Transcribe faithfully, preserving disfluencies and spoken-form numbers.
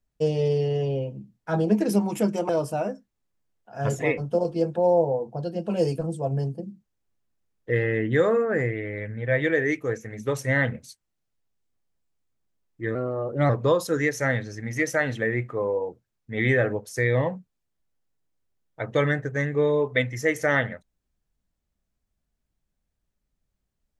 Eh, a mí me interesó mucho el tema, ¿sabes? Eh, Así. ¿cuánto tiempo, cuánto tiempo le dedicas usualmente? Eh, yo, eh, mira, yo le dedico desde mis doce años. Yo, no, doce o diez años. Desde mis diez años le dedico mi vida al boxeo. Actualmente tengo veintiséis años.